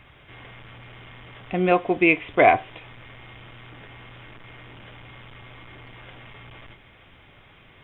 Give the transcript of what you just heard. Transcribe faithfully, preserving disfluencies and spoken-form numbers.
and milk will be expressed.